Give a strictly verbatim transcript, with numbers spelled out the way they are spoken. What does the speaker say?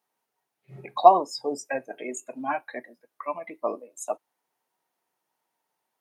A clause whose agent is the market is a grammatical subject.